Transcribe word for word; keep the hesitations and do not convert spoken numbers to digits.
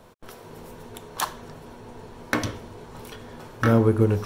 Now we're going to